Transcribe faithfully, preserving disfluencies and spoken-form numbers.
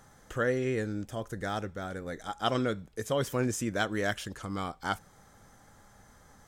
pray and talk to God about it. Like, I, I don't know. It's always funny to see that reaction come out after